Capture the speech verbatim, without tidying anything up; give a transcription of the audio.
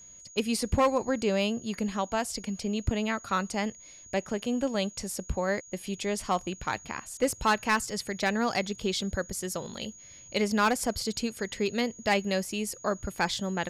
If you support what we're doing, you can help us to continue putting out content by clicking the link to support the Future is Healthy podcast. This podcast is for general education purposes only. It is not a substitute for treatment, diagnoses, or professional medical